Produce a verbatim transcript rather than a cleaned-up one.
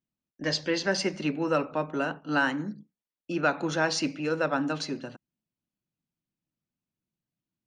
Després va ser tribú del poble l'any i va acusar Escipió davant dels ciutadans.